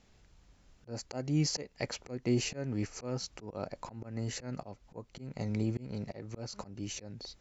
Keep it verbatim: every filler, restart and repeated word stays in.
The study said exploitation refers to A combination of working and living in adverse conditions